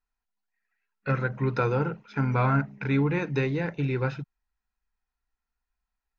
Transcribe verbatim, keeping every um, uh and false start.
El reclutador se'n va riure d'ella i li va suggerir que la portés.